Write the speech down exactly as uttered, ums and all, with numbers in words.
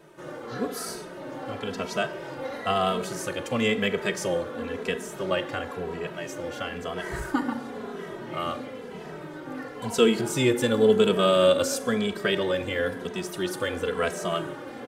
Whoops, not gonna touch that. Uh, which is like a twenty-eight megapixel, and it gets the light kind of cool. You get nice little shines on it. uh, and so you can see it's in a little bit of a, a springy cradle in here with these three springs that it rests on.